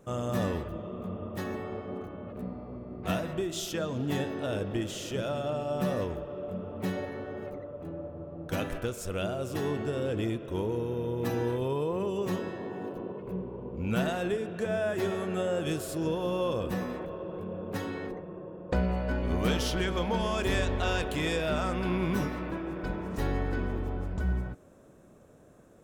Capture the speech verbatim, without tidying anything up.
Oh. Обещал, не обещал, как-то сразу далеко. Налегаю на весло, вышли в море, океан.